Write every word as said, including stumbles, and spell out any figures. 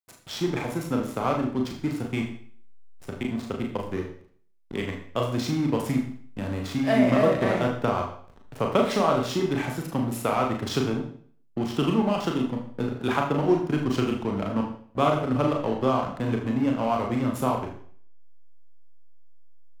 الشيء اللي بحسسنا بالسعاده بيكون شيء كثير سخيف سخيف مش سخيف قصدي يعني قصدي شيء بسيط يعني شيء ما بده هالقد تعب. ففتشوا على الشيء اللي بحسسكم بالسعاده كشغل واشتغلوا مع شغلكم لحتى ما اقول اتركوا شغلكم، لانه بعرف انه هلا اوضاع كان لبنانيا او عربيا صعبه